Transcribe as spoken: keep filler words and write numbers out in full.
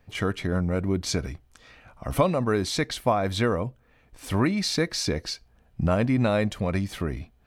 church here in Redwood City. Our phone number is six five zero, three six six, nine nine two three.